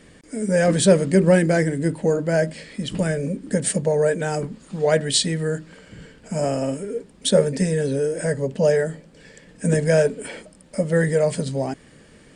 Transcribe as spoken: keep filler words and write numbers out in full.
They obviously have a good running back and a good quarterback. He's playing good football right now. Wide receiver, uh, seventeen is a heck of a player. And they've got a very good offensive line.